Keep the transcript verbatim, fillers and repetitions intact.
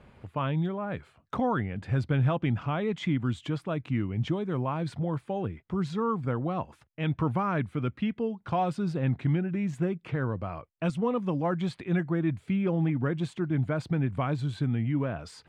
Simplifying your life. Corient has been helping high achievers just like you enjoy their lives more fully, preserve their wealth, and provide for the people, causes, and communities they care about. As one of the largest integrated fee-only registered investment advisors in the U S,